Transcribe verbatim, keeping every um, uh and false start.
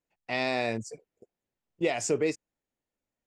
And so, yeah, so basically